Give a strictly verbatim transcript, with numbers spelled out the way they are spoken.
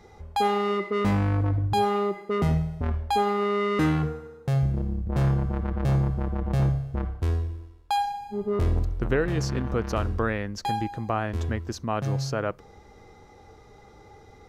The various inputs on Brains can be combined to make this module setup